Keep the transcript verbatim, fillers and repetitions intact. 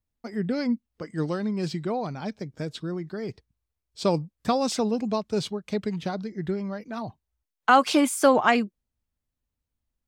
what you're doing, but you're learning as you go. And I think that's really great. So tell us a little about this work keeping job that you're doing right now. Okay, so I